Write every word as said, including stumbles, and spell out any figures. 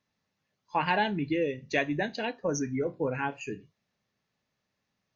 خواهرم میگه جدیداً چقدر تازگی‌ها پرحرف شدی.